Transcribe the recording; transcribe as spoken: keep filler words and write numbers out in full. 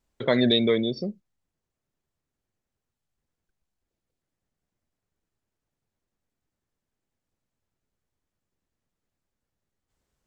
Hangi lane'de oynuyorsun?